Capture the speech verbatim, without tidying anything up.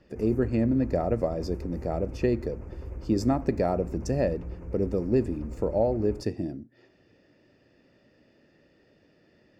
Abraham and the God of Isaac and the God of Jacob. He is not the God of the dead, but of the living, for all live to him.